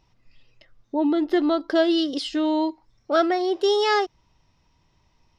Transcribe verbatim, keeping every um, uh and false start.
我们怎么可以输？我们一定要